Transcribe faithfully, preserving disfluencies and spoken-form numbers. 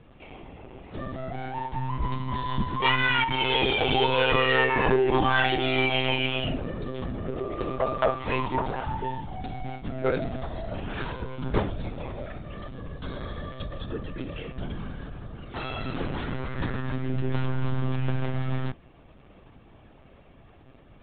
Good. It's good to be the kid.